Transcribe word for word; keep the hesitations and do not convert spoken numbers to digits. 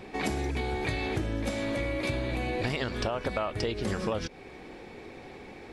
Man, talk about taking your flush.